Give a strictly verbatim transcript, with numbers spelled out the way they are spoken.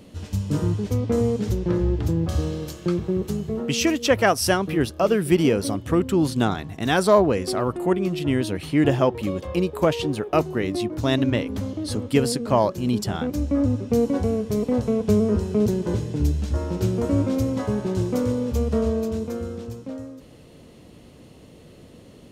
Be sure to check out Soundpure's other videos on Pro Tools nine, and as always, our recording engineers are here to help you with any questions or upgrades you plan to make, so give us a call anytime.